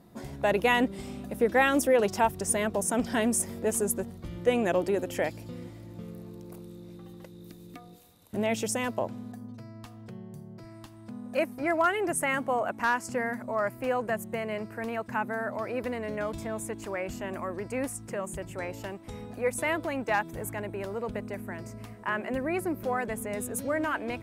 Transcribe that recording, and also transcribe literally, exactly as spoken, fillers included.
But again, if your ground's really tough to sample, sometimes this is the thing that'll do the trick. And there's your sample. If you're wanting to sample a pasture or a field that's been in perennial cover or even in a no-till situation or reduced till situation, your sampling depth is going to be a little bit different. Um, and the reason for this is, is we're not mixing